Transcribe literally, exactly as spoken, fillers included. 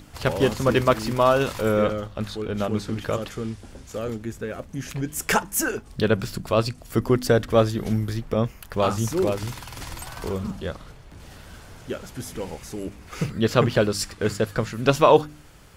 Ich habe oh, jetzt mal den Maximal äh, ans äh, Nano-Suit gehabt. Schon sagen, du gehst da ja ab wie Schmitzkatze. Ja, da bist du quasi für kurze Zeit quasi unbesiegbar. Quasi, so. quasi. Und ja. Ja, das bist du doch auch so. Jetzt habe ich halt das äh, Self-Kampf. Das war auch